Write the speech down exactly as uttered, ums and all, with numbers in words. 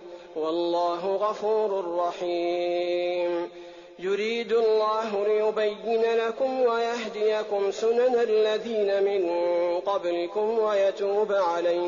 والله غفور رحيم. يريد الله ليبين لكم ويهديكم سنن الذين من قبلكم ويتوب عليكم